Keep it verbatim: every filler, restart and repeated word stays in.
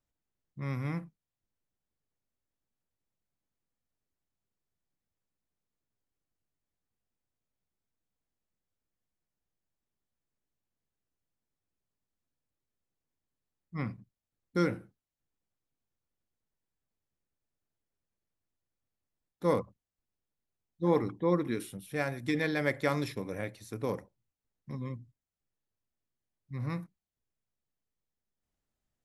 Hı hı. Hı. Buyurun. Doğru. Doğru. Doğru diyorsunuz. Yani genellemek yanlış olur herkese. Doğru. Hı hı. Hı hı.